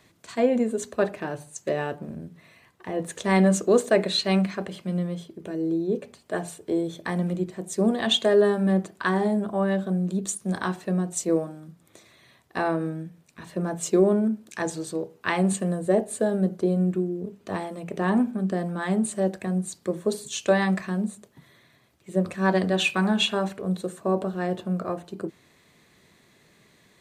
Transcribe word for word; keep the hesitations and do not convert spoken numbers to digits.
Teil dieses Podcasts werden. Als kleines Ostergeschenk habe ich mir nämlich überlegt, dass ich eine Meditation erstelle mit allen euren liebsten Affirmationen. Ähm, Affirmationen, also so einzelne Sätze, mit denen du deine Gedanken und dein Mindset ganz bewusst steuern kannst. Die sind gerade in der Schwangerschaft und zur Vorbereitung auf die Geburt